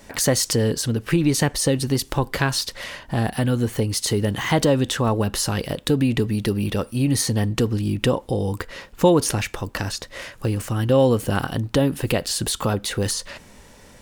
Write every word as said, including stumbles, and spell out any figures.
access to some of the previous episodes of this podcast uh, and other things too, then head over to our website at www.unisonnw.org forward slash podcast, where you'll find all of that. And don't forget to subscribe to us